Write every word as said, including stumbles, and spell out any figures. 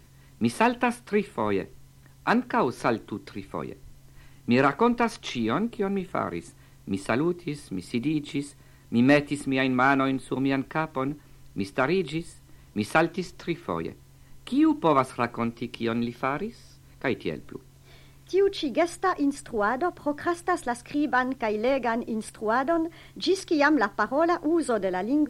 Mi saltas trifoje, ancau saltu trifoje. Mi racontas cion, cion mi faris. Mi salutis, mi sidigis, mi metis miain manoin sur mian capon, mi starigis, mi saltis trifoje. Ciu povas raconti cion li faris? Cai tiel plu. Tiu ci gesta instruado procrastas la scriban cae legan instruadon gis ciam la parola uso de la lingvo